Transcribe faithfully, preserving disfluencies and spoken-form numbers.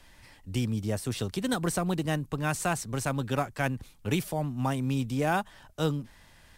di media sosial. Kita nak bersama dengan pengasas bersama gerakan Reform My Media, Eng